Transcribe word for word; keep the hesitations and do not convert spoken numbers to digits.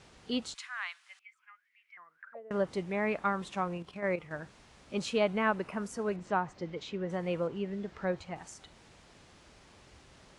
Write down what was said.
Each time that his help to be down, Carter lifted Mary Armstrong and carried her, and she had now become so exhausted that she was unable even to protest.